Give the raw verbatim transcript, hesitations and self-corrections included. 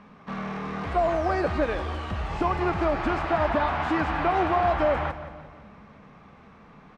Oh, wait a minute. Sonya Deville just found out she is no longer